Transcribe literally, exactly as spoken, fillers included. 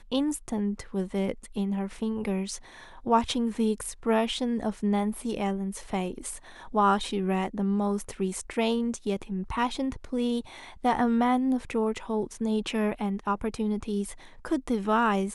instant with it in her fingers, watching the expression of Nancy Ellen's face while she read the most restrained yet impassioned plea that a man of George Holt's nature and opportunities could devise